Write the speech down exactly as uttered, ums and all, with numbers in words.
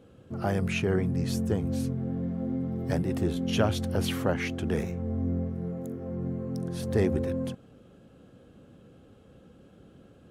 I am sharing these things, and it is just as fresh today. Stay with it.